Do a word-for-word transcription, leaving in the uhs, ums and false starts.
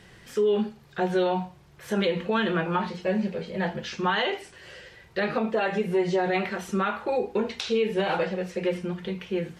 So, also das haben wir in Polen immer gemacht. Ich weiß nicht, ob ihr euch erinnert, mit Schmalz. Dann kommt da diese Ziarenka Smaku und Käse, aber ich habe jetzt vergessen, noch den Käse